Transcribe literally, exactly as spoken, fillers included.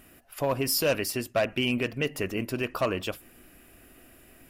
for his services by being admitted into the College of